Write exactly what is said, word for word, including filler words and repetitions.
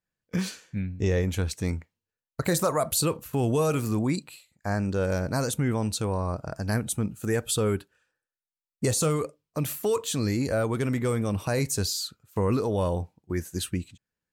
mm. Yeah, interesting. Okay, so that wraps it up for Word of the Week. And uh, now let's move on to our announcement for the episode. Yeah, so unfortunately, uh, we're going to be going on hiatus for a little while with This Week.